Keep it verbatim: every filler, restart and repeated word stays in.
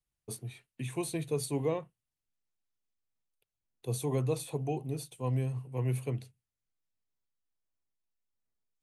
Das nicht. Ich wusste nicht, dass sogar, dass sogar das verboten ist, war mir, war mir fremd.